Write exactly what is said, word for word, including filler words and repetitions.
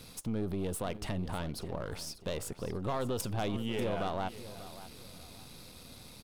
movie is like ten times worse, basically, regardless of how you yeah. feel about Last